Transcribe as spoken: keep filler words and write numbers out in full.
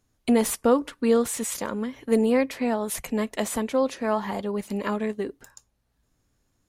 In a spoked-wheel system, the near trails connect a central trailhead with an outer loop.